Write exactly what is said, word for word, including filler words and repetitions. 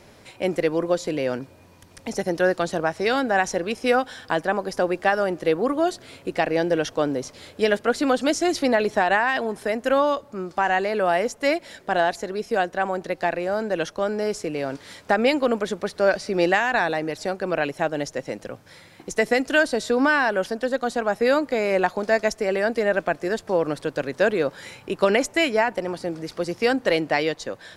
entre Burgos y León. Este centro de conservación dará servicio al tramo que está ubicado entre Burgos y Carrión de los Condes. Y en los próximos meses finalizará un centro paralelo a este para dar servicio al tramo entre Carrión de los Condes y León, también con un presupuesto similar a la inversión que hemos realizado en este centro. Este centro se suma a los centros de conservación que la Junta de Castilla y León tiene repartidos por nuestro territorio y con este ya tenemos en disposición treinta y ocho.